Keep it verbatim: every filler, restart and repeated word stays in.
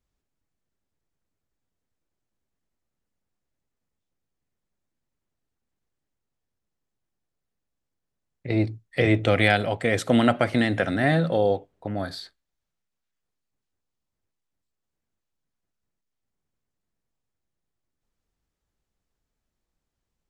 Edi- editorial, ok, ¿es como una página de internet o cómo es?